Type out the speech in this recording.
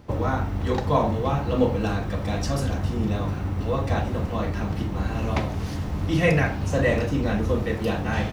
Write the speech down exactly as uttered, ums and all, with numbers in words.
บอกว่ายกกองเพราะว่าเราหมดเวลากับการเช่าสถานที่นี้แล้วครับเพราะว่าการที่น้องพลอยทำผิดมาห้ารอบพี่ให้นักแสดงและทีมงานทุกคนเป็นพยานได้